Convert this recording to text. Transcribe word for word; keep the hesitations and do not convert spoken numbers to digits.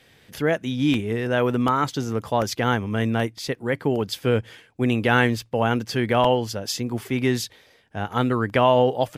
Throughout the year, they were the masters of a close game. I mean, they set records for winning games by under two goals, uh, single figures, uh, under a goal, often